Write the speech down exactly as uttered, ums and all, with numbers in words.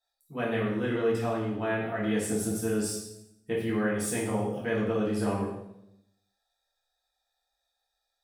when they were literally telling you when R D S instances, if you were in a single availability zone,